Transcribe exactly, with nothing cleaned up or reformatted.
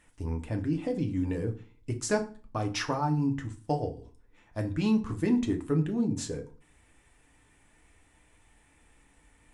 Things can be heavy, you know, except by trying to fall and being prevented from doing so.